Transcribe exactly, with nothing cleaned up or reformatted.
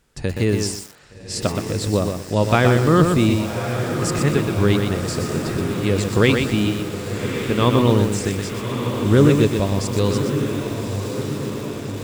to his stock as well. While Byron Murphy is kind of a great mix of the two. He has great feet, phenomenal instincts, really good ball skills.